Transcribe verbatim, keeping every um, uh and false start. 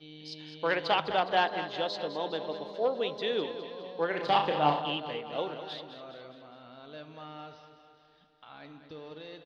We're going to talk about that in just a moment, but before we do, we're going to talk about eBay Motors.